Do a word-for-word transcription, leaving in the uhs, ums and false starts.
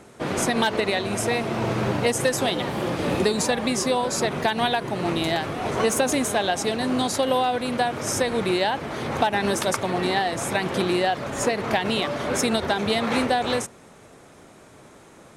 se materialice este sueño de un servicio cercano a la comunidad. Estas instalaciones no solo va a brindar seguridad para nuestras comunidades, tranquilidad, cercanía, sino también brindarles